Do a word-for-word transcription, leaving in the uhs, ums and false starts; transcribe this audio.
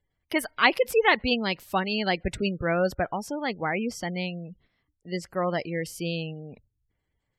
Because I could see that being, like, funny, like, between bros, but also, like, why are you sending this girl that you're seeing